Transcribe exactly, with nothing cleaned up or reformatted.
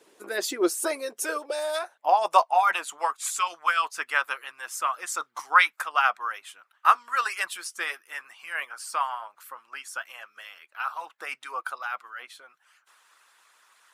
that she was singing too, man. All the artists worked so well together in this song. It's a great collaboration. I'm really interested in hearing a song from Lisa and Meg. I hope they do a collaboration.